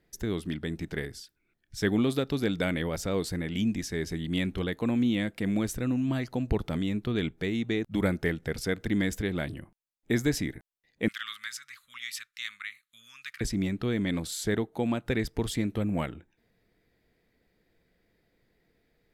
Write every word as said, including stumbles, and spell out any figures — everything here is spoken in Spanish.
este dos mil veintitrés. Según los datos del DANE basados en el índice de seguimiento a la economía, que muestran un mal comportamiento del P I B durante el tercer trimestre del año. Es decir, entre los meses de julio y septiembre hubo un decrecimiento de menos cero coma tres por ciento anual.